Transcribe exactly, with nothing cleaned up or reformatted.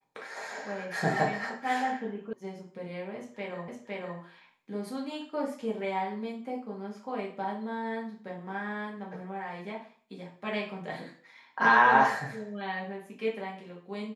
Pues me gustan las películas de superhéroes, pero, pero los únicos que realmente conozco es Batman, Superman, La Mujer Maravilla y ya, para de contar. No Ah, conozco más, así que tranquilo,